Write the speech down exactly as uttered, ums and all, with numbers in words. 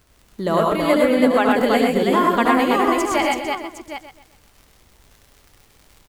லாட்டரியில விழுந்த பணத்துல எல்லா கடனையும் அடைச்சிட்டேன்.